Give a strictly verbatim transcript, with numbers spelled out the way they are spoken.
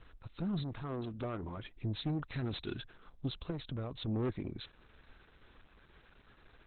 A thousand pounds of dynamite in sealed canisters was placed about some workings.